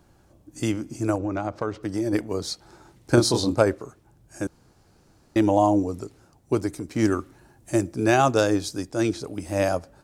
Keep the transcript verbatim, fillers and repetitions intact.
You know, when I first began, it was pencils and paper, and came along with the, with the computer. And nowadays, the things that we have